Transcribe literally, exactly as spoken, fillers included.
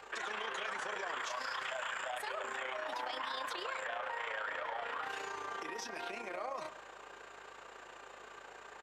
Terminal ready for launch. So, did you find the answer yet? It isn't a thing at all.